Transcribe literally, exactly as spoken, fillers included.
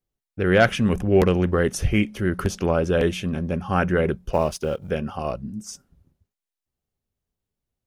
The reaction with water liberates heat through crystallization, and then hydrated plaster then hardens.